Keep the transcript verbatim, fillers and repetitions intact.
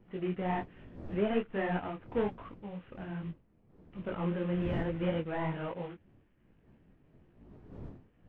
die daar werkten als kok of um, op een andere manier aan het werk waren. Of